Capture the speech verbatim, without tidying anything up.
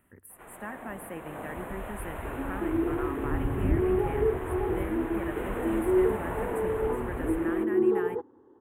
Start by saving thirty-three percent with Prime on all body care and candles. Then get a fifteen spin bunch of tools for just nine ninety-nine.